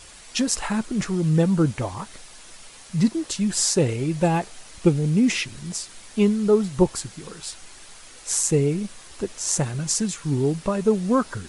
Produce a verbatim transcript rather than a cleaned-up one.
just happened to remember, Doc, didn't you say that the Venusians, in those books of yours, say that Sanus is ruled by the workers